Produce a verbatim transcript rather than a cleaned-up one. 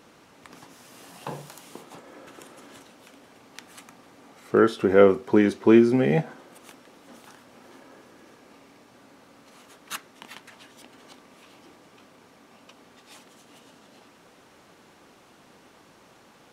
First we have Please Please Me.